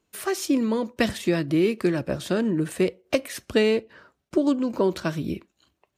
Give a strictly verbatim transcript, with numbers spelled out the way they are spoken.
facilement persuadé que la personne le fait exprès pour nous contrarier.